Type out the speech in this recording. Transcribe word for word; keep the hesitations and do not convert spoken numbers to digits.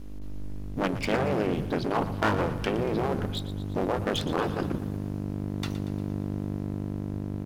When Jerry Lee does not follow Danny's orders, the workers threaten him.